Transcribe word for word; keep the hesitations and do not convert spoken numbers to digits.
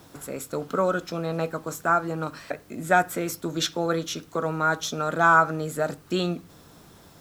ceste. U proračun je nekako stavljeno za cestu Viškovrići, Koromačno, Ravni, Zartinj.